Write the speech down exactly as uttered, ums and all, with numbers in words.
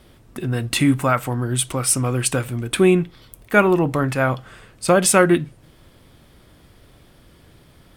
and then two platformers plus some other stuff in between. Got a little burnt out, so I decided